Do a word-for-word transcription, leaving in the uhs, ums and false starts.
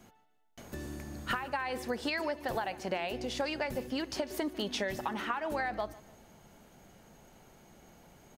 Hi guys, we're here with Fitletic today to show you guys a few tips and features on how to wear a belt